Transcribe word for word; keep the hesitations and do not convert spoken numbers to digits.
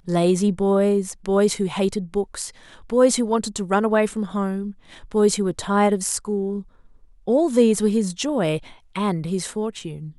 Lazy boys, boys who hated books, boys who wanted to run away from home, boys who were tired of school. All these were his joy and his fortune.